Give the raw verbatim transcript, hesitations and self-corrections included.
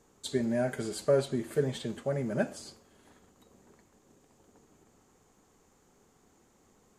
spin now because it's supposed to be finished in twenty minutes.